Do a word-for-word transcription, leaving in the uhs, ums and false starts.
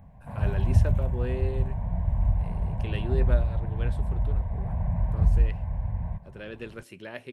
a la Lisa para poder eh, que le ayude para recuperar su fortuna. Pues bueno, entonces, a través del reciclaje